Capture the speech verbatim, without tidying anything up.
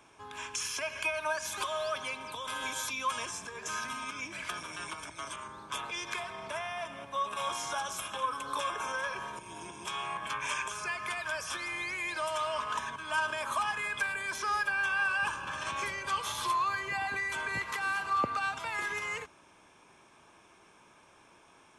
Sé que no estoy en condiciones de exigir y que tengo cosas por corregir. Sé que no he sido la mejor persona y no soy el indicado para pedir.